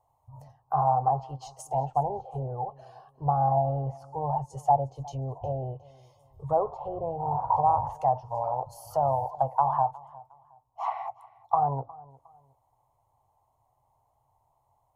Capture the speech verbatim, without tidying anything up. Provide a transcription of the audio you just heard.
Um, I teach Spanish one and two. My school has decided to do a rotating block schedule, so like I'll have on